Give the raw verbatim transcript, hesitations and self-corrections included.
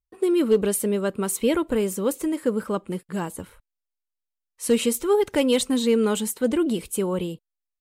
выбросами в атмосферу производственных и выхлопных газов. Существует, конечно же, и множество других теорий,